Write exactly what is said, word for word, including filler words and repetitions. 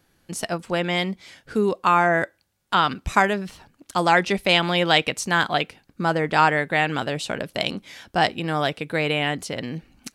of women who are um, part of a larger family. Like it's not like mother, daughter, grandmother sort of thing, but you know, like a great aunt and